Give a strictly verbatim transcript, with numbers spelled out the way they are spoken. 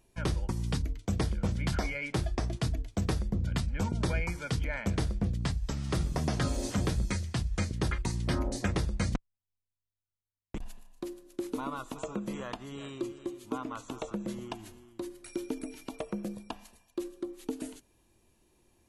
simple to recreate a new wave of jazz. Mama Susufi Adi, Mama Susufi.